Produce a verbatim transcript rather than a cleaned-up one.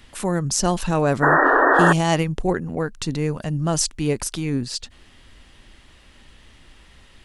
For himself, however, he had important work to do and must be excused.